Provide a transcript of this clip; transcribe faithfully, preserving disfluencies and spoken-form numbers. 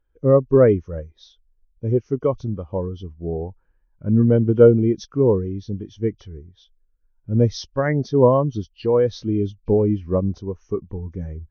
are a brave race. They had forgotten the horrors of war, and remembered only its glories and its victories, and they sprang to arms as joyously as boys run to a football game,